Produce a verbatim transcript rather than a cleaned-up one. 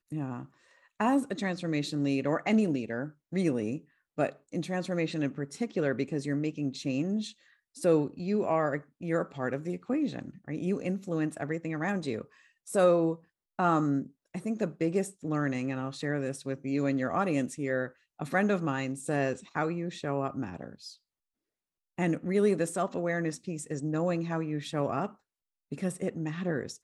Yeah. As a transformation lead, or any leader really, but in transformation in particular, because you're making change. So you are, you're a part of the equation, right? You influence everything around you. So um, I think the biggest learning, and I'll share this with you and your audience here, a friend of mine says, how you show up matters. And really the self-awareness piece is knowing how you show up, because it matters.